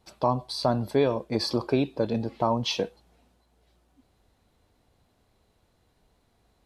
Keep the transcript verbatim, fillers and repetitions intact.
Thompsonville is located in the township.